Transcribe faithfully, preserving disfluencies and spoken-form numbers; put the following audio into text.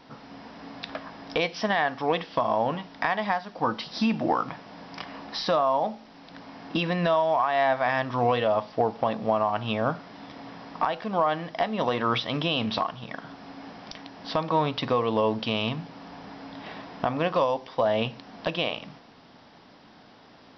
It's an Android phone, and it has a QWERTY keyboard. So, even though I have Android uh, four point one on here, I can run emulators and games on here. So I'm going to go to load game. I'm going to go play a game.